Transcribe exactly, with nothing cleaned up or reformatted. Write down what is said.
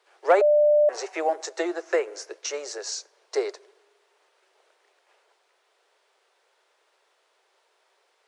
Raise your hands if you want to do the things that Jesus did.